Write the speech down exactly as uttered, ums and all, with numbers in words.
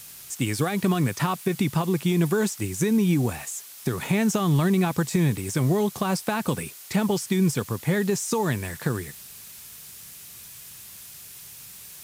is ranked among the top fifty public universities in the U S Through hands-on learning opportunities and world-class faculty, Temple students are prepared to soar in their career.